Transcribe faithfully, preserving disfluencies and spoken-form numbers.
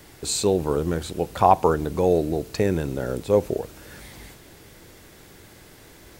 silver, they mix a little copper into gold, a little tin in there, and so forth.